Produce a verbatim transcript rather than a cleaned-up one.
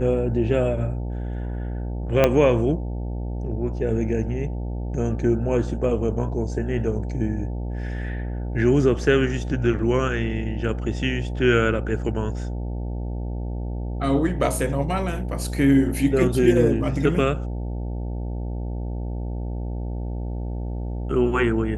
Euh, déjà, bravo à vous, vous qui avez gagné. Donc, euh, moi, je ne suis pas vraiment concerné. Donc, euh, je vous observe juste de loin et j'apprécie juste euh, la performance. Ah oui, bah c'est normal, hein, parce que vu que Donc, tu es euh, je ne sais madrilène. pas. Euh, oui, oui.